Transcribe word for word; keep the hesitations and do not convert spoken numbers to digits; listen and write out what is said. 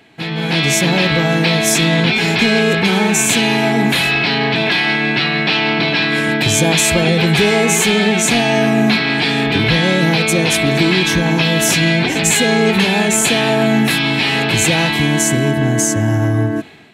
I decide why to hate myself, 'cause I swear that this is hell. The way I desperately try to save myself, 'cause I can't save myself.